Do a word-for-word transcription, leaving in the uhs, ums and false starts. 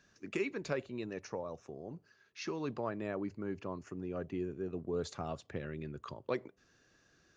Even taking in their trial form, surely by now we've moved on from the idea that they're the worst halves pairing in the comp. Like,